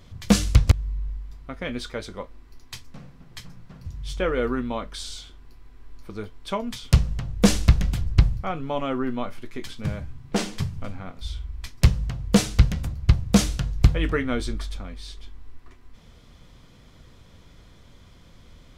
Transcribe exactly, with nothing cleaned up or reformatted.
Okay, in this case I've got stereo room mics for the toms and mono room mic for the kick, snare and hats. And you bring those into taste.